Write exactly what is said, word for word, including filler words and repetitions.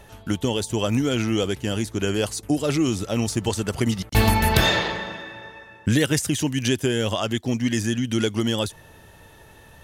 Le temps restera nuageux avec un risque d'averses orageuses annoncé pour cet après-midi. Les restrictions budgétaires avaient conduit les élus de l'agglomération